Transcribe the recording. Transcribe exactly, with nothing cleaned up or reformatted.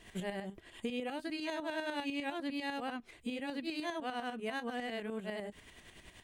że i rozwijała, i rozwijała, i rozwijała białe róże.